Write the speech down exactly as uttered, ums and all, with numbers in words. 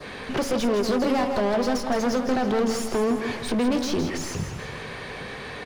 procedimentos obrigatórios aos quais as operadoras estão submetidas.